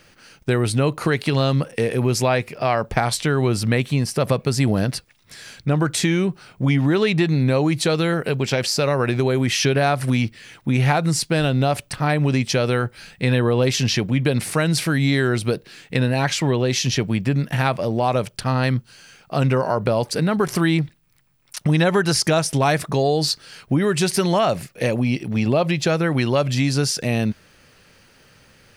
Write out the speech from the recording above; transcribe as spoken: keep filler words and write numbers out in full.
There was no curriculum. It was like our pastor was making stuff up as he went. Number two, we really didn't know each other, which I've said already, the way we should have. We we hadn't spent enough time with each other in a relationship. We'd been friends for years, but in an actual relationship, we didn't have a lot of time under our belts. And number three, we never discussed life goals. We were just in love. We we loved each other. We loved Jesus, and